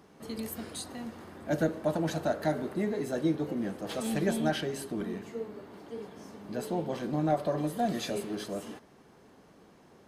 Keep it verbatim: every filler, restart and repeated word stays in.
Интересно, почитаем. Это потому что это как бы книга из одних документов. Это срез угу. нашей истории. Для Слова Божьего. Но она во втором издании сейчас вышла.